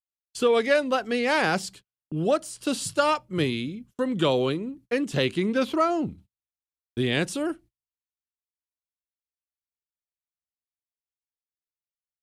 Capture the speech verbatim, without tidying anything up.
So again, let me ask, what's to stop me from going and taking the throne? The answer?